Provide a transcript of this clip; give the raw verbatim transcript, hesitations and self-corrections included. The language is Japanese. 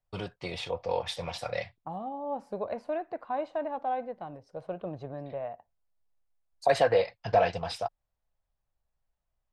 売るっていう仕事をしてましたね。ああ、すごい。え、それって会社で働いてたんですか？それとも自分で？会社で働いてました。